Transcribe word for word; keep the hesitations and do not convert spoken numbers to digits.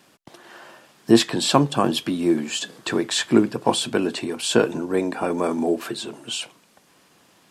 This can sometimes be used to exclude the possibility of certain ring homomorphisms.